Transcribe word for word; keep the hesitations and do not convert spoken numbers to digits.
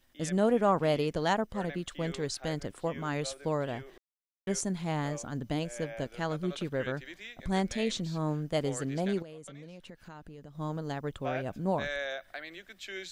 As noted already, the latter part of each winter is spent at Fort Myers, Florida. Edison has, on the banks of the Chattahoochee River, a plantation home that is in many ways a miniature copy of the home and laboratory up north.